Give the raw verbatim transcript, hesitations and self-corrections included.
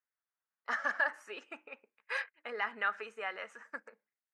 Sí, en las no oficiales.